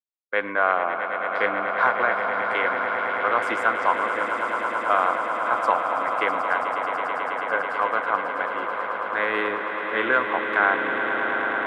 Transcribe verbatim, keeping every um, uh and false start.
เป็นเอ่อเป็นภาคแรกของเกมแล้วก็ซีซั่นสองก็เป็นเอ่อภาคสองของเกมเหมือนกันเออเขาก็ทำออกมาดีในในเรื่องของการ